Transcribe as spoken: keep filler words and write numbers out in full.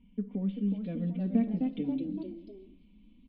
Your courses governed by Rebecca's students.